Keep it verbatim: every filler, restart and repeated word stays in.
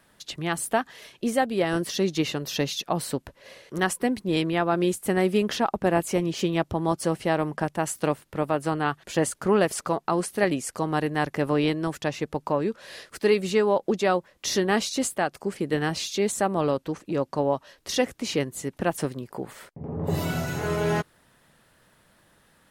miasta i zabijając sześćdziesiąt sześć osób. Następnie miała miejsce największa operacja niesienia pomocy ofiarom katastrof prowadzona przez Królewską Australijską Marynarkę Wojenną w czasie pokoju, w której wzięło udział trzynaście statków, jedenaście samolotów i około trzy tysiące pracowników.